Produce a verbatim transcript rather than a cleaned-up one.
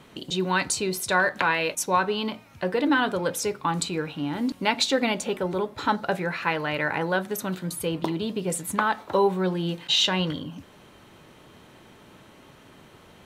You want to start by swabbing a good amount of the lipstick onto your hand. Next, you're gonna take a little pump of your highlighter. I love this one from Saie Beauty because it's not overly shiny.